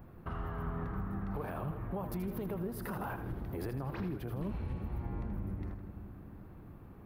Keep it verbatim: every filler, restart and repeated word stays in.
Well, what do you think of this color? Is it not beautiful?